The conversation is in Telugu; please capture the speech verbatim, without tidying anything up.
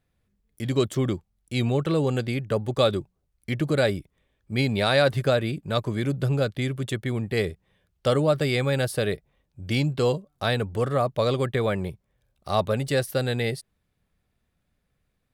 ఇదిగో చూడు ఈ మూటలో ఉన్నది డబ్బుకాదు, ఇటుకరాయి మీ న్యాయాధికారి నాకు విరుద్ధంగా తీర్పు చెప్పి వుంటే తరువాత ఏమైనా సరే దీంతో ఆయన బుర్ర పగలగొట్టేవాణ్ణి, ఆ పని చేస్తాననే